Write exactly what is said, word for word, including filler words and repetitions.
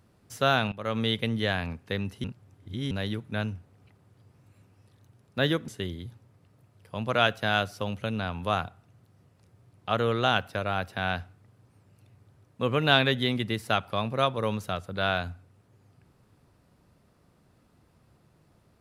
สร้างบารมีกันอย่างเต็มที่ในยุคนั้นในยุคสี่ของพระราชาทรงพระนามว่าอโรราชราชาเมื่อพระนางได้ยินกิตติศัพท์ของพระบรมศาสดา